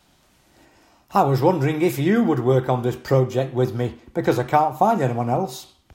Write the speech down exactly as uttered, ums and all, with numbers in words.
I was wondering if you would work on this project with me, because I can't find anyone else.